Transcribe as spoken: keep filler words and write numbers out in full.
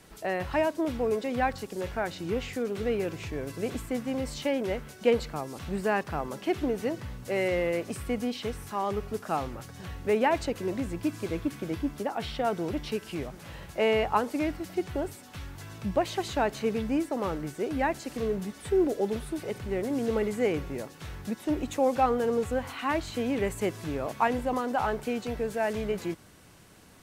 E, hayatımız boyunca yer çekimine karşı yaşıyoruz ve yarışıyoruz. Ve istediğimiz şey ne? Genç kalmak, güzel kalmak. Hepimizin e, istediği şey sağlıklı kalmak. Ve yer çekimi bizi gitgide gitgide gitgide aşağı doğru çekiyor. E, Anti-Gravity Fitness baş aşağı çevirdiği zaman bizi yer çekiminin bütün bu olumsuz etkilerini minimalize ediyor. Bütün iç organlarımızı, her şeyi resetliyor. Aynı zamanda anti-aging özelliğiyle cilt